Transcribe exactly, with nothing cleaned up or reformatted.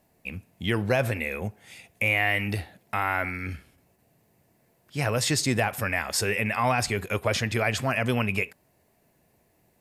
your revenue, and um, yeah, let's just do that for now. So, and I'll ask you a, a question or two. I just want everyone to get